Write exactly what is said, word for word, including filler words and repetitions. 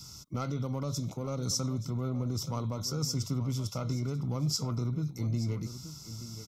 Nati tomatoes in Kolar S L with Tribal Mandi small boxes, sixty rupees starting rate, one seventy rupees ending rate.